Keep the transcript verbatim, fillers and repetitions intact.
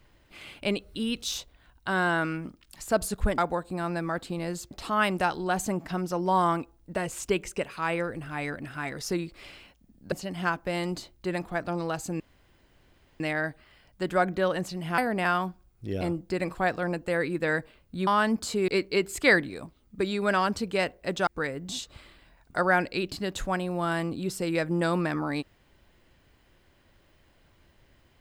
In each um, subsequent job working on the Martinez time, that lesson comes along, the stakes get higher and higher and higher. So you, the incident happened, didn't quite learn the lesson there. The drug deal incident happened now, yeah. and didn't quite learn it there either. You on to it, it scared you, but you went on to get a job bridge. Around eighteen to twenty-one, you say you have no memory.